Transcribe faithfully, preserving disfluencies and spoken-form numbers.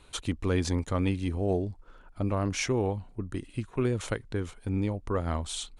He plays in Carnegie Hall, and I'm sure would be equally effective in the Opera House.